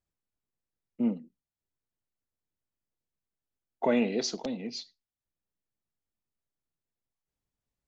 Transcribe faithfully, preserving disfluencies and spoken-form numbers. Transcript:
Hum, conheço, conheço.